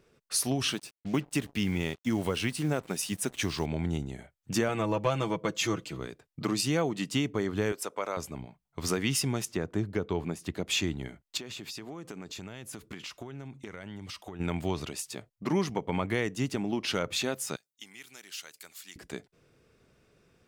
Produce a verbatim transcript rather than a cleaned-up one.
Слушать, быть терпимее и уважительно относиться к чужому мнению. Диана Лобанова подчеркивает, друзья у детей появляются по-разному, в зависимости от их готовности к общению. Чаще всего это начинается в предшкольном и раннем школьном возрасте. Дружба помогает детям лучше общаться и мирно решать конфликты.